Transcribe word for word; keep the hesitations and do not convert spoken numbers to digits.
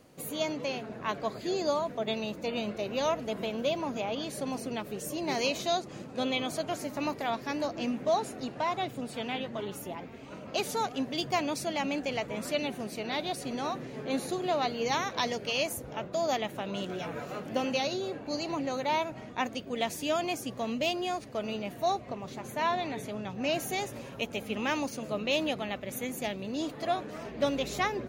Siente acogido por el Ministerio del Interior, dependemos de ahí, somos una oficina de ellos, donde nosotros estamos trabajando en pos y para el funcionario policial. Eso implica no solamente la atención al funcionario, sino en su globalidad a lo que es a toda la familia, donde ahí pudimos lograr articulaciones y convenios con INEFOP, como ya saben, hace unos meses este, firmamos un convenio con la presencia del ministro, donde ya